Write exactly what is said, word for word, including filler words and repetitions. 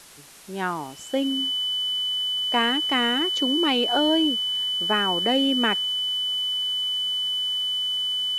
nhỏ xinh. Cá cá chúng mày ơi, vào đây mạch.